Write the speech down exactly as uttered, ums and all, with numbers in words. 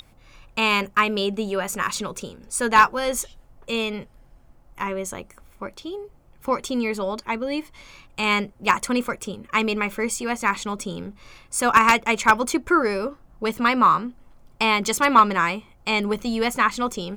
and I made the U S national team. So that was in, I was like fourteen, fourteen years old, I believe. And yeah, twenty fourteen, I made my first U S national team. So I had I traveled to Peru with my mom, and just my mom and I, and with the U S national team.